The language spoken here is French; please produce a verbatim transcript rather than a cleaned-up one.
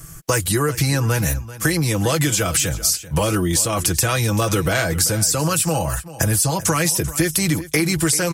Like European linen, premium luggage options, buttery soft Italian leather bags, and so much more. And it's all priced at fifty to eighty percent